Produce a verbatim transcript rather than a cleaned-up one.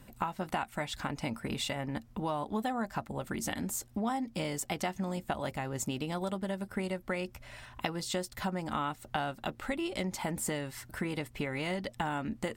off of that fresh content creation? Well, well, there were a couple of reasons. One is I definitely felt like I was needing a little bit of a creative break. I was just coming off of a pretty intensive creative period um, that